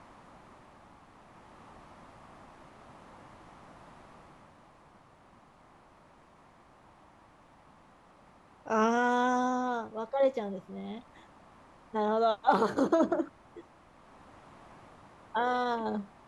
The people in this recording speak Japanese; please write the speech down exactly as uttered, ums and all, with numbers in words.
ああ、別れちゃうんですね。なるほど。ああ。